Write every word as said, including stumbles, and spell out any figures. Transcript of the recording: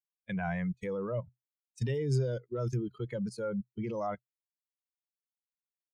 And I am Taylor Rowe. Today is a relatively quick episode. We get a lot of